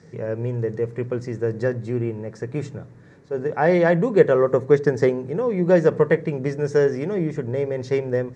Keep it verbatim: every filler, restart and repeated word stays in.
I mean that F C C C is the judge, jury and executioner. So the, I, I do get a lot of questions saying, you know, you guys are protecting businesses, you know, you should name and shame them.